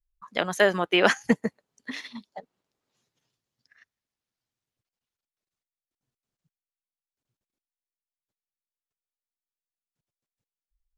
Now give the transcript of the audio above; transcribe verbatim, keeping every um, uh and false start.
ya uno se desmotiva.